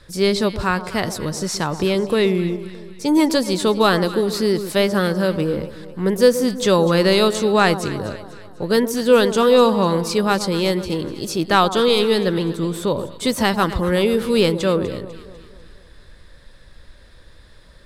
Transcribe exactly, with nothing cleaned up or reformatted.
职业秀 Podcast， 我是小编桂鱼。今天这集说不完的故事非常的特别，我们这次久违的又出外景了。我跟制作人庄佑宏、企划陈燕婷一起到中研院的民族所去采访彭仁郁副研究员。